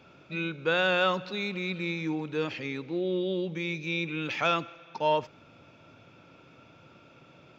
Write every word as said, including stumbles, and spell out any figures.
الباطل ليدحضوا به الحق